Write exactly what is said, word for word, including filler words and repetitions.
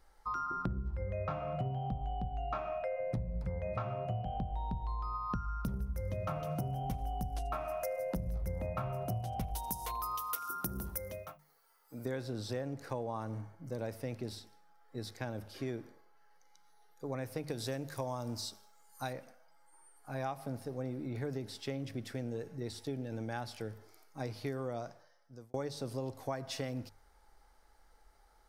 There's a Zen koan that I think is, is kind of cute. But when I think of Zen koans, I, I often think, when you, you hear the exchange between the, the student and the master, I hear uh, the voice of little Kwai Chang.